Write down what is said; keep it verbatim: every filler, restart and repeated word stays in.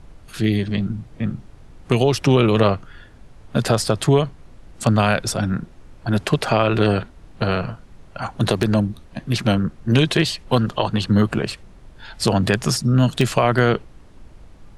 wie, wie ein, wie ein Bürostuhl oder eine Tastatur. Von daher ist ein, eine totale äh, ja, Unterbindung nicht mehr nötig und auch nicht möglich. So, und jetzt ist nur noch die Frage,